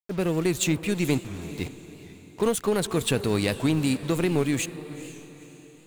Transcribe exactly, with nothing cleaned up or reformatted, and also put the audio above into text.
Dovrebbero volerci più di venti minuti. Conosco una scorciatoia, quindi dovremmo riuscire.